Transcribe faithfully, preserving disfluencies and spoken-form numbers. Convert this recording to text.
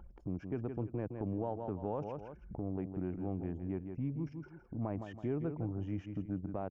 no esquerda ponto net como Alta Voz, com leituras longas de artigos, o Mais Esquerda, com registro de debate